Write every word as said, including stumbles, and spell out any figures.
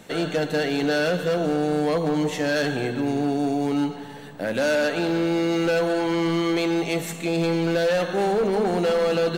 إناثا وهم شاهدون ألا إنهم من إفكهم ليقولون ولد